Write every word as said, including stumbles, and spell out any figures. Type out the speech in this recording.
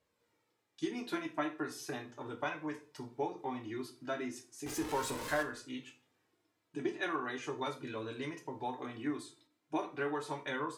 Giving twenty-five percent of the bandwidth to both O N Us, that is sixty-four subscribers each, the bit error ratio was below the limit for both O N Us, but there were some errors